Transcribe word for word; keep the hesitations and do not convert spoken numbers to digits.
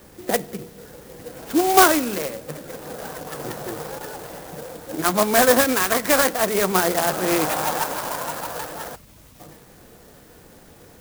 தட்டி சும்மா இல்லை, நம்ம மேல நடக்கிற காரியமா யாரு?